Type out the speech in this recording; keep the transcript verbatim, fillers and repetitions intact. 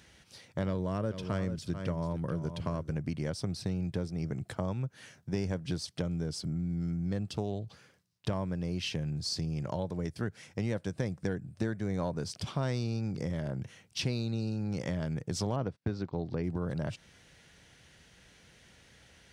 And a lot of a times lot of the Dom or the top in a B D S M scene doesn't even come. They have just done this mental domination scene all the way through. And you have to think they're they're doing all this tying and chaining, and it's a lot of physical labor and actually